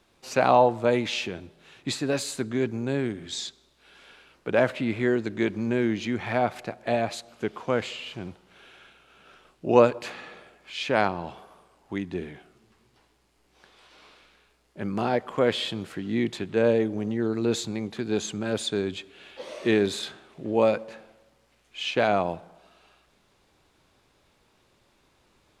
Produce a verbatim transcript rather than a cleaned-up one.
Salvation. You see, that's the good news. But after you hear the good news, you have to ask the question, what shall we do? And my question for you today, when you're listening to this message, is what shall